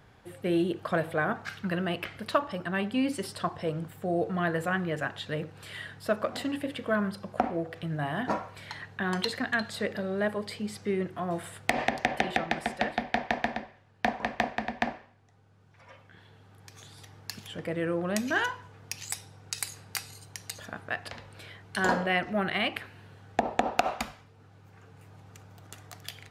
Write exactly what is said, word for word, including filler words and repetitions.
the cauliflower, I'm going to make the topping, and I use this topping for my lasagnas actually. So I've got two hundred fifty grams of quark in there, and I'm just going to add to it a level teaspoon of Dijon mustard. Make sure I get it all in there. Perfect. And then one egg.